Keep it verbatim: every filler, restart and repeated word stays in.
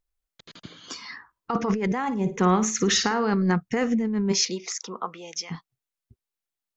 "Opowiadanie to słyszałem na pewnym myśliwskim obiedzie."